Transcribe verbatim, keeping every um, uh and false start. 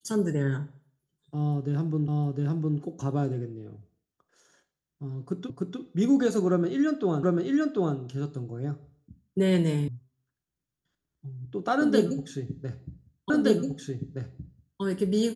추천드려요. 아, 네, 한번, 아, 네, 한번 꼭 가봐야 되겠네요. 어, 그또, 그또, 미국에서 그러면 일 년 동안, 그러면 일 년 동안 계셨던 거예요? 네네. 음, 또 다른 데는 미국, 혹시, 네. 어, 다른 데는 미국, 혹시, 네. 어, 이렇게 미,